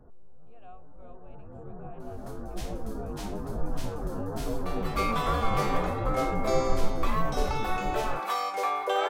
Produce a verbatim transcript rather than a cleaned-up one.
you know, girl waiting for a guy like